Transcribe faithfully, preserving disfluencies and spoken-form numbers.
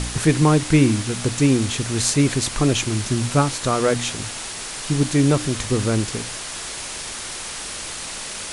If it might be that the Dean should receive his punishment in that direction, he would do nothing to prevent it.